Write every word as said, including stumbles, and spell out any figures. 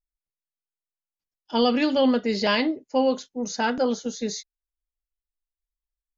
A l'abril del mateix any fou expulsat de l'associació.